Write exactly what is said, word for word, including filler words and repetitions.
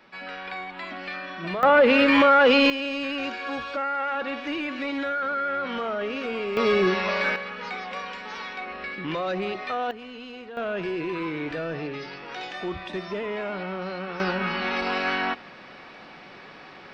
माही माही पुकार दी बिना माही, माही आही रही रही उठ गया।